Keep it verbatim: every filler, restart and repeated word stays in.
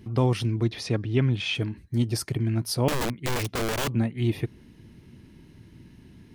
должен быть всеобъемлющим, недискриминационным и международно и эффективным.